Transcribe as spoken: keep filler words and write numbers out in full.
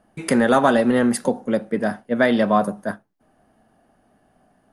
Kõik enne lavale minemist kokku leppida ja välja vaadata.